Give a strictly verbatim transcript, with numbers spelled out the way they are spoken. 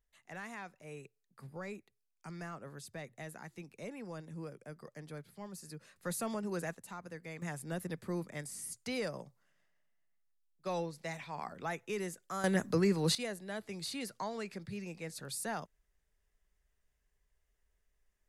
And I have a great amount of respect, as I think anyone who uh, enjoys performances do, for someone who is at the top of their game, has nothing to prove, and still goes that hard. Like, it is unbelievable. She has nothing. She is only competing against herself.